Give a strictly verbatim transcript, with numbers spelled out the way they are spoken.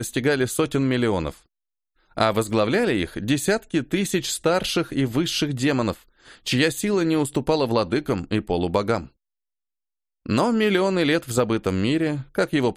достигали сотен миллионов. А возглавляли их десятки тысяч старших и высших демонов, чья сила не уступала владыкам и полубогам. Но миллионы лет в забытом мире, как его